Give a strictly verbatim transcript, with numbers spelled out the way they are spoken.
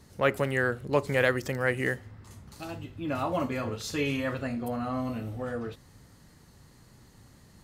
like when you're looking at everything right here? I, you know, I want to be able to see everything going on and wherever.